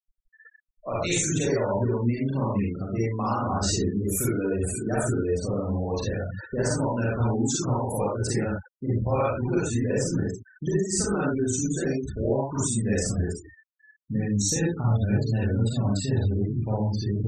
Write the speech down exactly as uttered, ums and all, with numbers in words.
Og det synes jeg, jeg oplever mindre og mindre. Det er meget, meget sjældent. Jeg føler, jeg føler, jeg føler efter nogle år til her. Det er som om, når jeg kommer ud, så kommer folk, der tænker, du kan jo sige hvad som helst. Lidt ligesom man vil synes, at ens bror kunne sige hvad som helst. Men selv har man altid været nødt til at håndtere sig lidt i forhold til